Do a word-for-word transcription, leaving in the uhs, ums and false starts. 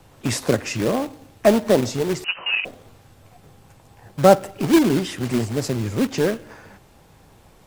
Extracció, intention is but in English, which is necessarily richer,